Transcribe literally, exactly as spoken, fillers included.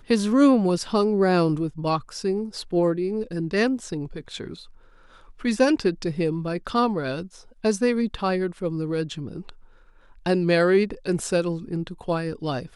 His room was hung round with boxing, sporting, and dancing pictures, presented to him by comrades as they retired from the regiment and married and settled into quiet life.